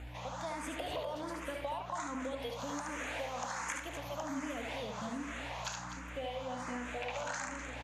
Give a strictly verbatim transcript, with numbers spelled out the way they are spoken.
Ok, así que vamos a tratar con los botes, pero hay que pasar un día aquí, ¿no? Ok, ya se me